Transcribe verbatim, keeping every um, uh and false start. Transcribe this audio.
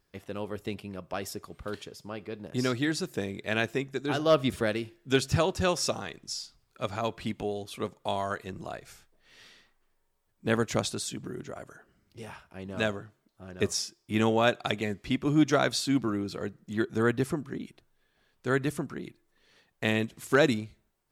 if than overthinking a bicycle purchase. My goodness. You know, here's the thing, and I think that there's... I love you, Freddie. There's telltale signs of how people sort of are in life. Never trust a Subaru driver. Yeah, I know. Never. I know. It's, you know what? Again, people who drive Subarus, are you're, they're a different breed. They're a different breed. And Freddie